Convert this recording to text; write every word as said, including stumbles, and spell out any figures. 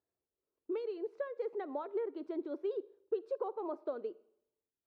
మీరు ఇన్స్టాల్ చేసిన modular kitchen చూసి పిచ్చి కోపం వస్తోంది.